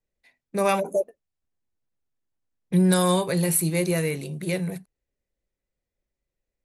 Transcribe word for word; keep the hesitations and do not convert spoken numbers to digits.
No vamos a... No, en la Siberia del invierno.